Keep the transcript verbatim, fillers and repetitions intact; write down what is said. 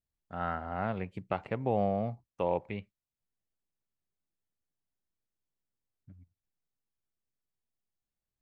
Ah, Linkin Park é bom, top.